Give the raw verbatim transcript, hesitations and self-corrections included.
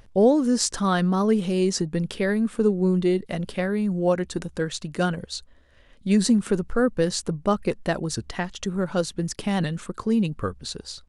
All this time, Molly Hayes had been caring for the wounded and carrying water to the thirsty gunners, using for the purpose the bucket that was attached to her husband's cannon for cleaning purposes.